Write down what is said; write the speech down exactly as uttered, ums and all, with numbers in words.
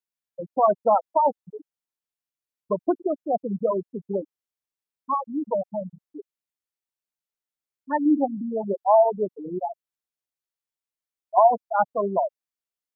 as far as God prospers. So put yourself in Job's situation. How are you going to handle this? How are you going to deal with all this life? All shots of life.